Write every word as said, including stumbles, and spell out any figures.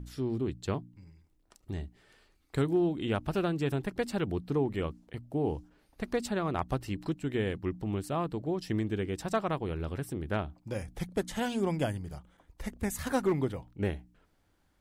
수도 있죠. 음. 네. 결국 이 아파트 단지에서는 택배차를 못 들어오게 했고 택배 차량은 아파트 입구 쪽에 물품을 쌓아두고 주민들에게 찾아가라고 연락을 했습니다. 네. 택배 차량이 그런 게 아닙니다. 택배 사가 그런 거죠. 네.